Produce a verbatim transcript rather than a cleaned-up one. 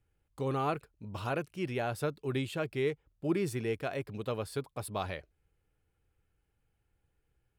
کونارک، بھارت کی ریاست اڈیشہ کے پوری ضلع کا ایک متوسط قصبہ ہے۔